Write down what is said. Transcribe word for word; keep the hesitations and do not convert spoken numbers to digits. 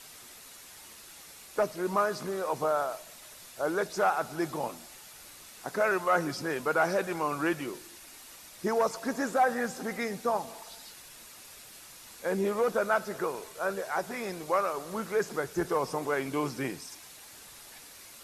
That reminds me of a, a lecturer at Legon. I can't remember his name, but I heard him on radio. He was criticizing speaking in tongues. And he wrote an article, and I think in one of Weekly Spectator or somewhere in those days.